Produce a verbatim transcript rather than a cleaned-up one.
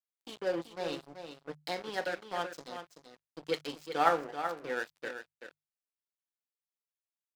he goes name with any other consonant to get a Star Wars character.